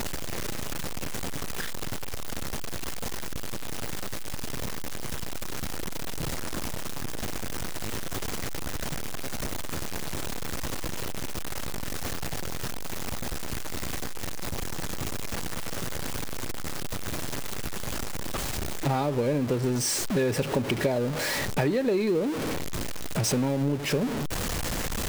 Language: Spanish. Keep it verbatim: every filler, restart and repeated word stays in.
Ah, bueno, entonces debe ser complicado. Había leído hace no mucho